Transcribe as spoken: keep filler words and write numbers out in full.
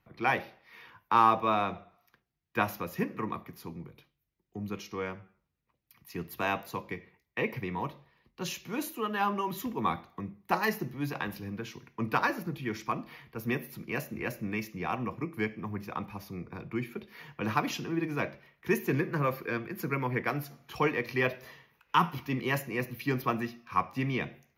Gleich. Aber das, was hintenrum abgezogen wird, Umsatzsteuer, C O zwei Abzocke, L K W-Maut, das spürst du dann ja nur im Supermarkt. Und da ist der böse Einzelhändler schuld. Und da ist es natürlich auch spannend, dass man jetzt zum ersten ersten nächsten Jahren noch rückwirkend nochmal diese Anpassung äh, durchführt. Weil da habe ich schon immer wieder gesagt, Christian Lindner hat auf ähm, Instagram auch ja ganz toll erklärt, ab dem ersten ersten vierundzwanzig habt ihr mehr.